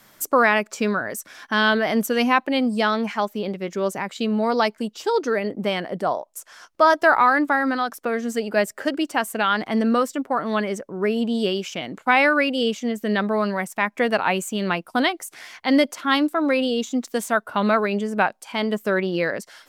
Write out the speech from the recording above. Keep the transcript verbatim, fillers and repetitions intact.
sporadic tumors. Um, and so they happen in young, healthy individuals, actually more likely children than adults. But there are environmental exposures that you guys could be tested on. And the most important one is radiation. Prior radiation is the number one risk factor that I see in my clinics. And the time from radiation to the sarcoma ranges about ten to thirty years.